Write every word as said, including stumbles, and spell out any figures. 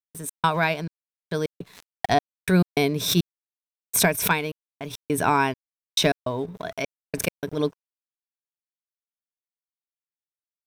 it's not right. And actually, uh, Truman, he starts finding that he's on the show. It starts getting like little